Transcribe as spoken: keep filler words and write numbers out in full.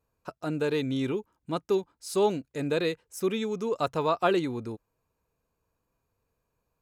ಹ ಅಂದರೆ ನೀರು ಮತ್ತು ಸೋಂಗ್ ಎಂದರೆ ಸುರಿಯುವುದು ಅಥವಾ ಅಳೆಯುವುದು.